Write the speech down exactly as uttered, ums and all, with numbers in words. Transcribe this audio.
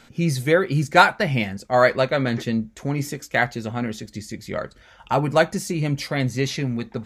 He's very, he's got the hands. All right, like I mentioned, twenty-six catches, one hundred sixty-six yards. I would like to see him transition with the